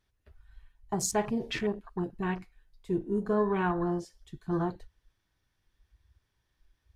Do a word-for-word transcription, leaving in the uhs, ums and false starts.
A second trip went back to Ugarrowwa's to collect